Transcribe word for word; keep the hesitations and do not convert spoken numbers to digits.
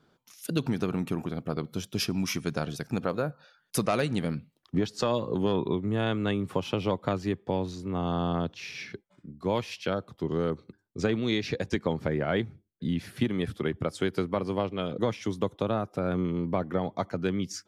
według mnie w dobrym kierunku tak naprawdę. To, to się musi wydarzyć tak naprawdę. Co dalej? Nie wiem. Wiesz co, bo miałem na InfoSharze okazję poznać gościa, który zajmuje się etyką w A I i w firmie, w której pracuję, to jest bardzo ważne, gościu z doktoratem, background akademicki,